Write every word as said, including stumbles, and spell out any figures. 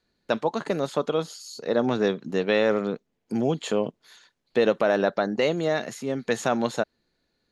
tampoco es que nosotros éramos de, de ver mucho, pero para la pandemia sí empezamos